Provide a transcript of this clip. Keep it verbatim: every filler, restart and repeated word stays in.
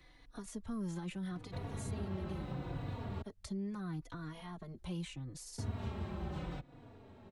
I suppose I shall have to do the same again. But tonight I haven't patience.